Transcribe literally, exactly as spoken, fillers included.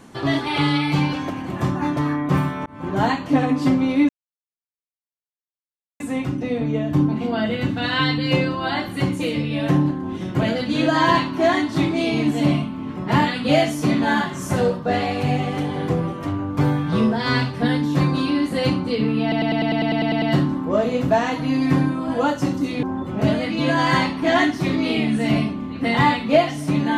Like country music, do ya? What if I do? What's it to you? Well, if you like country music, I guess you're not so bad. You like country music, do ya? What if I do? What's it to you? Well, if you like country music, I guess you're not